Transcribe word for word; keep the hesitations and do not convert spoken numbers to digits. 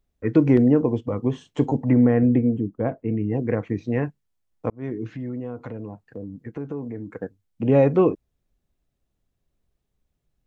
Itu gamenya bagus-bagus, cukup demanding juga ininya grafisnya, tapi view-nya keren lah, keren. Itu itu game keren. Dia itu